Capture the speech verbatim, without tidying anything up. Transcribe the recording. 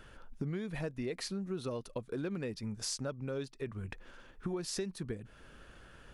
The move had the excellent result of eliminating the snub-nosed Edward, who was sent to bed.